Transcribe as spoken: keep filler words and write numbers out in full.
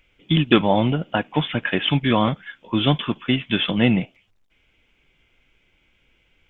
Hildebrand a consacré son burin aux entreprises de son aîné.